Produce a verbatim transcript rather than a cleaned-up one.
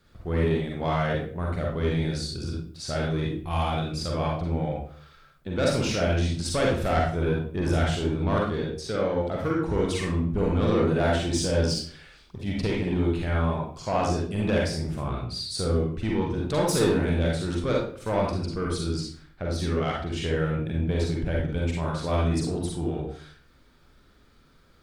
weighting and why market cap weighting is, is a decidedly odd and suboptimal investment strategy, despite the fact that it is actually the market. So I've heard quotes from Bill Miller that actually says, if you take into account closet indexing funds, so people that don't say they're indexers, but for all intents and purposes have zero active share and, and basically peg the benchmarks, a lot of these old school